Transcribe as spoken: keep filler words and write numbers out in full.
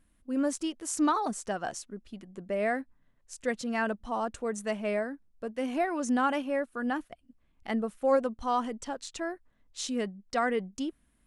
"We must eat the smallest of us," repeated the bear, stretching out a paw towards the hare. But the hare was not a hare for nothing, and before the paw had touched her, she had darted deep